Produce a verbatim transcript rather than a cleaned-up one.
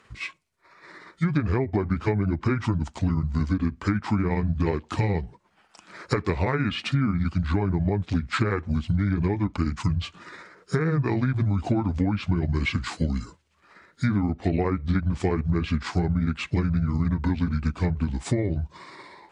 You can help by becoming a patron of Clear and Vivid at patreon dot com. At the highest tier, you can join a monthly chat with me and other patrons, and I'll even record a voicemail message for you. Either a polite, dignified message from me explaining your inability to come to the phone,